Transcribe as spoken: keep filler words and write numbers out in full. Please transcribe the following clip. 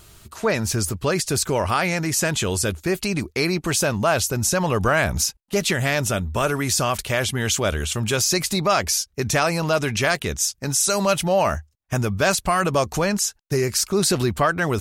Quince is the place to score high-end essentials at fifty to eighty percent less than similar brands. Get your hands on buttery soft cashmere sweaters from just sixty bucks, Italian leather jackets, and so much more. And the best part about Quince, they exclusively partner with